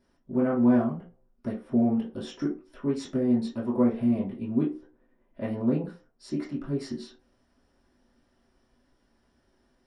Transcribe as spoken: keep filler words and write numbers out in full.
When unwound, they formed a strip three spans of a great hand in width, and in length sixty paces.